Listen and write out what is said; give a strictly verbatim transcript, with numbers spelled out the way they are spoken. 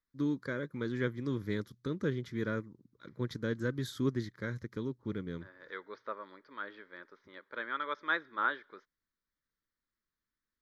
Do caraca, mas eu já vi no vento tanta gente virar quantidades absurdas de carta que é loucura mesmo. É, eu gostava muito mais de vento, assim. é- Pra mim é um negócio mais mágico, assim.